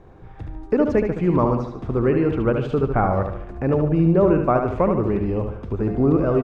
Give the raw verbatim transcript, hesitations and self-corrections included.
It'll take a few moments for the radio to register the power, and it will be noted by the front of the radio with a blue L E D